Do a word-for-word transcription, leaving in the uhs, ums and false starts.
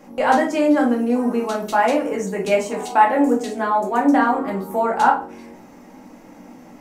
The other change on the new B one five is the gear shift pattern, which is now one down and four up.